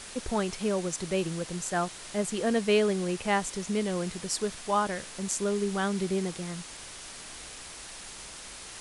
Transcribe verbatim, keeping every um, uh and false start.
The point Hale was debating with himself as he unavailingly cast his minnow into the swift water and slowly wound it in again.